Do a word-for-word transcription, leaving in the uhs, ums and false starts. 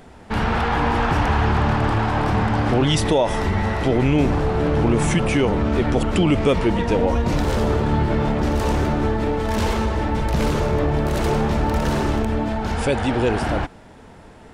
Pour l'histoire, pour nous, pour le futur et pour tout le peuple biterrois. Faites vibrer le stade.